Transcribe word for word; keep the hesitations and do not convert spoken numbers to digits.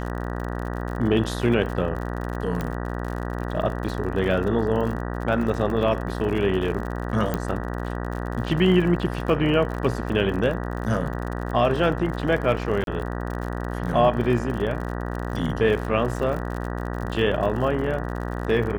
Manchester United abi. Doğru. Rahat bir soruyla geldin. O zaman ben de sana rahat bir soruyla geliyorum. Sen. iki bin yirmi iki FIFA Dünya Kupası finalinde ha. Arjantin kime karşı oynadı? Final. A. Brezilya, değil. B. Fransa, C. Almanya, D. Hırvatistan.